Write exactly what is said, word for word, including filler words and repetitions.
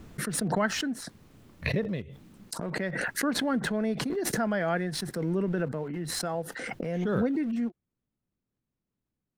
for some questions? Hit me. Okay. First one, Tony, can you just tell my audience just a little bit about yourself and sure. when did you